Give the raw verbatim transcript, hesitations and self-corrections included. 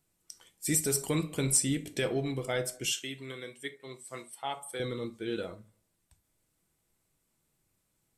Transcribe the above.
Sie ist das Grundprinzip der oben bereits beschriebenen Entwicklung von Farbfilmen und Bildern.